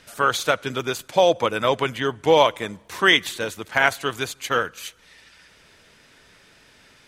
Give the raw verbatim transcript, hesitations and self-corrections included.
first stepped into this pulpit and opened your book and preached as the pastor of this church.